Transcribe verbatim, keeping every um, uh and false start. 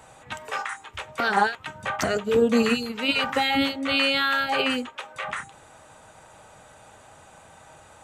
तगड़ी भी पहने आई